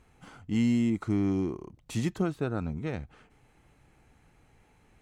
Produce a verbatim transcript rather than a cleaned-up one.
이 그 디지털세라는 게